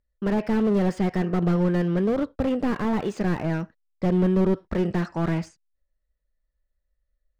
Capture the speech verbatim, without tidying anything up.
Mereka menyelesaikan pembangunan menurut perintah Allah Israel dan menurut perintah Kores.